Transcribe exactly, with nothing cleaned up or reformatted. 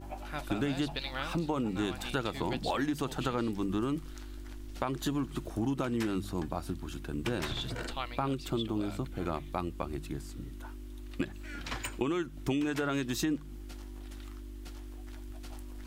근데 이제 한번 이제 찾아가서 멀리서 찾아가는 분들은 빵집을 고루 다니면서 맛을 보실 텐데 빵천동에서 배가 빵빵해지겠습니다. 네, 오늘 동네 자랑해 주신